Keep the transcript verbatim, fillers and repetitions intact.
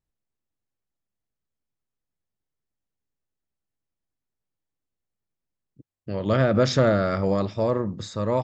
والله يا باشا، هو الحوار بصراحة